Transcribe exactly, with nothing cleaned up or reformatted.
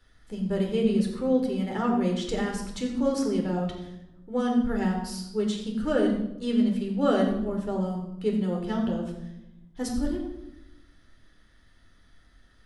Thing but a hideous cruelty and outrage to ask too closely about, one, perhaps, which he could, even if he would, poor fellow, give no account of, has put him